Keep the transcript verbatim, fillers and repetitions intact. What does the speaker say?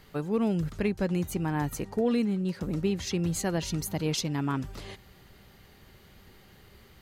Vurung, pripadnicima nacije Kulin, njihovim bivšim i sadašnjim starješinama.